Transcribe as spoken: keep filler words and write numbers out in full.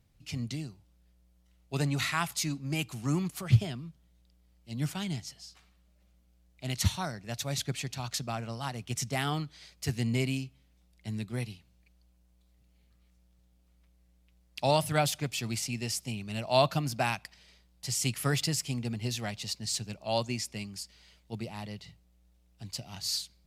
can do, well, then you have to make room for him in your finances. And it's hard. That's why Scripture talks about it a lot. It gets down to the nitty and the gritty. All throughout Scripture, we see this theme, and it all comes back to seek first his kingdom and his righteousness so that all these things will be added unto us.